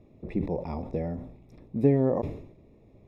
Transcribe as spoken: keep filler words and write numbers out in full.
people out there. There are